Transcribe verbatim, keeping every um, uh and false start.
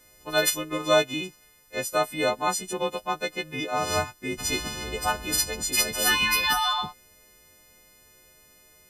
Menarik mundur lagi. Estavia masih coba untuk mantekin di arah P C. Ini parkir tensi mereka juga.